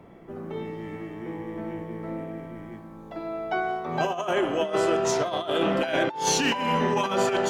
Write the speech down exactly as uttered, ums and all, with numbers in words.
I was a child and she was a